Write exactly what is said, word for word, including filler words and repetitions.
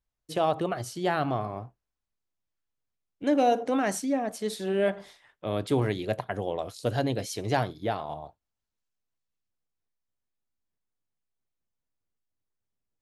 叫德玛西亚吗？那个德玛西亚其实呃就是一个大肉了，和它那个形象一样哦。